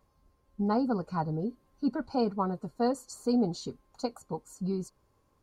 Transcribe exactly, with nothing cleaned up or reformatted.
Naval Academy, he prepared one of the first seamanship textbooks used.